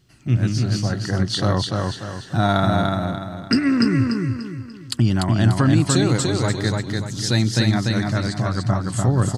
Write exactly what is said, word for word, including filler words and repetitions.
Mm-hmm. It's just like, and so, uh, you know, and for me too, it was like the same thing I think I kind of talked about before.